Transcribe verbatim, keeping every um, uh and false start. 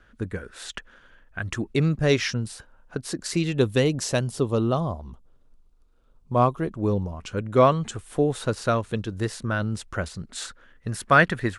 the ghost, and to impatience had succeeded a vague sense of alarm. Margaret Wilmot had gone to force herself into this man's presence, in spite of his